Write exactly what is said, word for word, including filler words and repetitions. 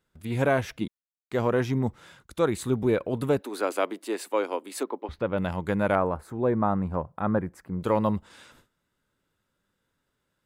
výhrážky režimu, ktorý sľubuje odvetu za zabitie svojho vysoko postaveného generála Sulejmányho americkým dronom.